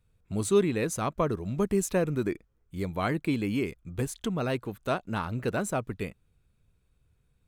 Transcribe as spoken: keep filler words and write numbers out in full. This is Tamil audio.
முசோரில சாப்பாடு ரொம்ப டேஸ்டா இருந்தது. என் வாழ்க்கையிலேயே பெஸ்ட் மலாய் கோஃப்தா நான் அங்க தான் சாப்பிட்டேன்.